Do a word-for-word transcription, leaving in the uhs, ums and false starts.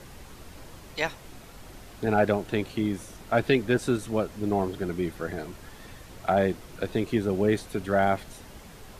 Yeah. And I don't think he's... I think this is what the norm's going to be for him. I I think he's a waste to draft